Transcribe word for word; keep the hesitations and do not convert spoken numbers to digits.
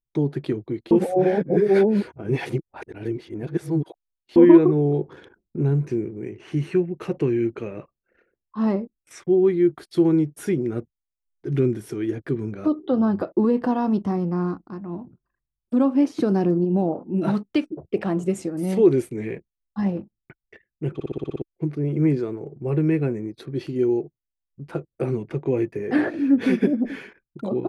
倒的奥行きです。あ、いや、に当てられる日、なんかその、そういうあの、なんていうのね、批評家というか、はい。そういう口調についなるんですよ、訳文が。ちょっとなんか上からみたいな、あの、プロフェッショナルにもうあ、持ってくって感じですよね。そうですね。はい。なんかこう、ほんとにイメージあの、丸眼鏡にちょびひげを、たあの、蓄えて、こ